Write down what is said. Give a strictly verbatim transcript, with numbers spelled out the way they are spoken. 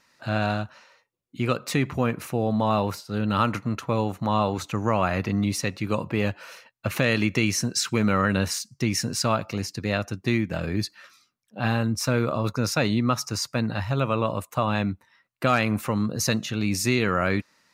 Uh, you got two point four miles and one hundred twelve miles to ride, and you said you got to be a, a fairly decent swimmer and a decent cyclist to be able to do those. And so I was going to say, you must have spent a hell of a lot of time going from essentially zero